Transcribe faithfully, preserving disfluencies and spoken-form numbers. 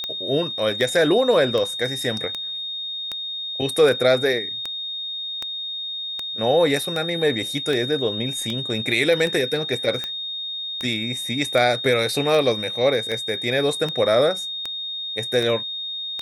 un, o ya sea el uno o el dos, casi siempre. Justo detrás de... No, ya es un anime viejito, ya es de dos mil cinco. Increíblemente ya tengo que estar... Sí, sí, está, pero es uno de los mejores. Este, tiene dos temporadas. Este,